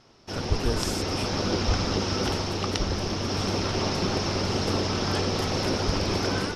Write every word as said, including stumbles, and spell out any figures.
Tak вот я